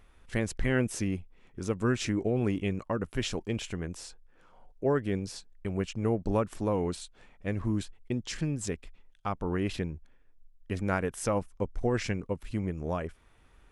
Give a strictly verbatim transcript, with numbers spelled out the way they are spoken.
Transparency is a virtue only in artificial instruments, organs in which no blood flows and whose intrinsic operation is not itself a portion of human life.